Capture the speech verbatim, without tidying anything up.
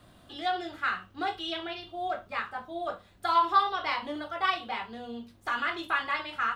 อีกเรื่องหนึ่งค่ะเมื่อกี้ยังไม่ได้พูดอยากจะพูดจองห้องมาแบบนึงแล้วก็ได้อีกแบบนึงสามารถรีฟันได้ไหมคะ